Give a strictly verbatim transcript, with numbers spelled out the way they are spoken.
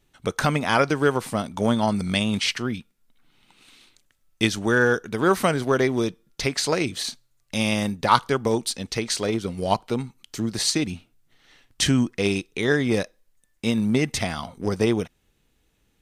But coming out of the riverfront, going on the main street, is where the riverfront is where they would take slaves and dock their boats and take slaves and walk them through the city to a area in Midtown where they would